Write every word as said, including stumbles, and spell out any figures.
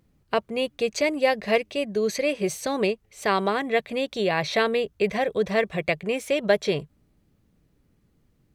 अपने किचन या घर के दूसरे हिस्सों में सामान रखने की आशा में इधर उधर भटकने से बचें।